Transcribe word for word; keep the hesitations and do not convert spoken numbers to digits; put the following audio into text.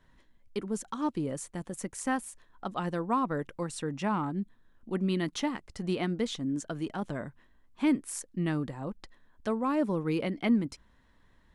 It was obvious that the success of either Robert or Sir John would mean a check to the ambitions of the other, hence, no doubt, the rivalry and enmity.